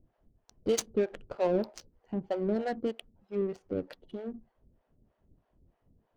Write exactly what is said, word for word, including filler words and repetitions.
District Court has a limited jurisdiction